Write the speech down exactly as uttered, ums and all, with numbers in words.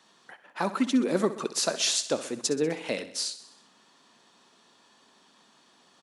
How could you ever put such stuff into their heads?